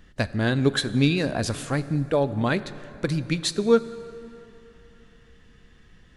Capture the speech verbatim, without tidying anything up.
That man looks at me as a frightened dog might, but he beats the work.